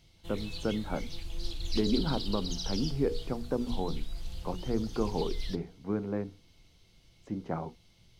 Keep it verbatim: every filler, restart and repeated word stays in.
tâm sân hận, để những hạt mầm thánh thiện trong tâm hồn có thêm cơ hội để vươn lên. Xin chào.